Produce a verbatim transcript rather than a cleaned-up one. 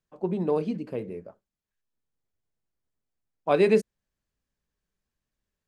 आपको भी नौ ही दिखाई देगा। और ये